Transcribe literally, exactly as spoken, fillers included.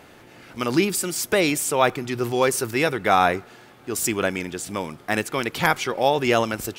I'm going to leave some space so I can do the voice of the other guy. You'll see what I mean in just a moment. And it's going to capture all the elements that